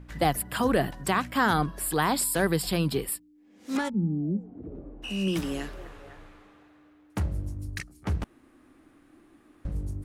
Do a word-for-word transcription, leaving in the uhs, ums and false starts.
That's coda.com slash service changes. Mud Media.